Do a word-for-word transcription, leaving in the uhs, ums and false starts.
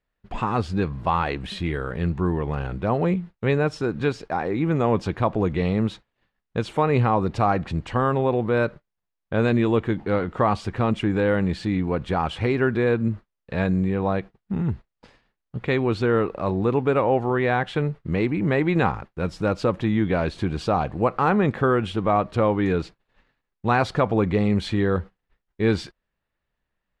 positive vibes here in Brewerland, don't we? I mean, that's a, just, I, even though it's a couple of games, it's funny how the tide can turn a little bit, and then you look a, uh, across the country there and you see what Josh Hader did, and you're like, hmm, okay, was there a little bit of overreaction? Maybe, maybe not. That's that's up to you guys to decide. What I'm encouraged about, Toby, is last couple of games here is